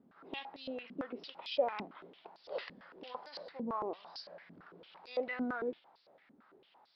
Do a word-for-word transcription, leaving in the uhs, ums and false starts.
Happy thirty-six shot for festival balls. And, um,